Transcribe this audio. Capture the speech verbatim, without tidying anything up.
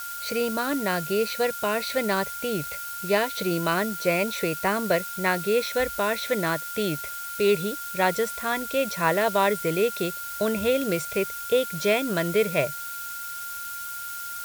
श्रीमान नागेश्वर पार्श्वनाथ तीर्थ या श्रीमान जैन श्वेतांबर नागेश्वर पार्श्वनाथ तीर्थ, पेढ़ी, राजस्थान के झालावाड़ जिले के उन्हेल में स्थित एक जैन मंदिर है।